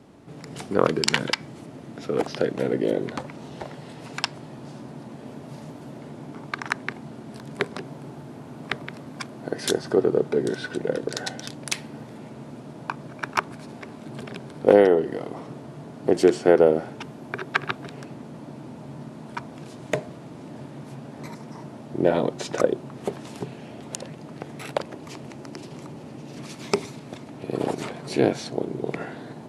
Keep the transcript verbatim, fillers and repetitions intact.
No, I did not. So let's tighten that again. Actually, let's go to the bigger screwdriver. There we go. It just had a now it's tight. And just one more.